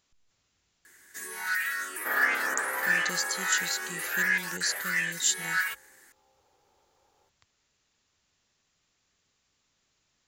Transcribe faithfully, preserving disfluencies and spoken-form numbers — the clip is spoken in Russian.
фантастический фильм бесконечный